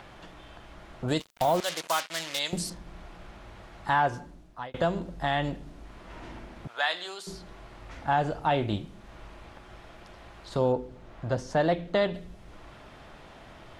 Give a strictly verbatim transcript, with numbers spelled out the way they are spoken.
with all the department names as item and values as I D. So the selected